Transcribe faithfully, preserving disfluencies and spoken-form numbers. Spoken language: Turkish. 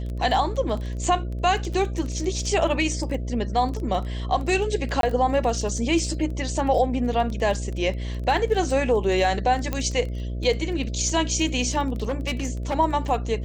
Hani anladın mı? Sen belki dört yıl içinde hiç arabayı stop ettirmedin, anladın mı? Ama böyle olunca bir kaygılanmaya başlarsın. Ya stop ettirirsem ve on bin liram giderse diye. Ben de biraz öyle oluyor yani. Bence bu işte ya dediğim gibi kişiden kişiye değişen bir durum ve biz tamamen farklı